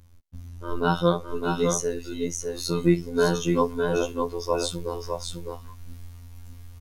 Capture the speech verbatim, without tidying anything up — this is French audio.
Un marin a brûlé sa vie pour sauver l'image de l'empereur dans un sous-marin.